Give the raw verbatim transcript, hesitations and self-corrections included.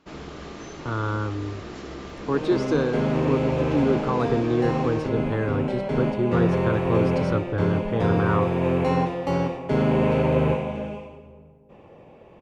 Um, or just a, what you would call like a near coincident pair, like just put two lights kind of close to something and pan them out.